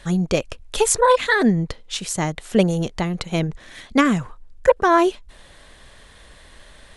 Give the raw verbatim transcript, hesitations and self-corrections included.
"I'm Dick. Kiss my hand," she said, flinging it down to him. "Now, goodbye."